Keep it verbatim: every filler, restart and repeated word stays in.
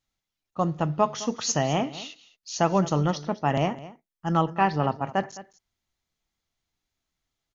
Com tampoc succeeix, segons el nostre parer, en el cas de l'apartat